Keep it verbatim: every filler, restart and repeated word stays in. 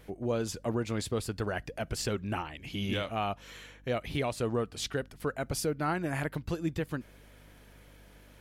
was originally supposed to direct episode nine. He yep. uh, you know, he also wrote the script for episode nine, and it had a completely different